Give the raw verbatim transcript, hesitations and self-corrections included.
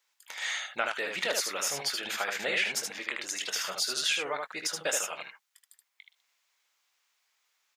Nach der Wiederzulassung zu den Five Nations entwickelte sich das französische Rugby zum Besseren.